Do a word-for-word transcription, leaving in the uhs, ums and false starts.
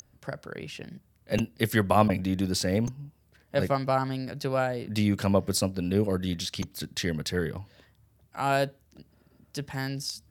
preparation. And if you're bombing, do you do the same? If like, I'm bombing, do I... Do you come up with something new, or do you just keep to, to your material? Uh, depends.